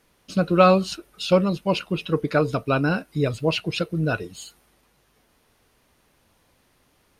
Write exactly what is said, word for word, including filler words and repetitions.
Els naturals són els boscos tropicals de plana i els boscos secundaris.